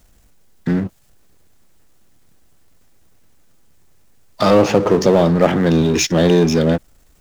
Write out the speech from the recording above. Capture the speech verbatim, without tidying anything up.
مم. اه فاكره طبعا، راح من الاسماعيلي زمان.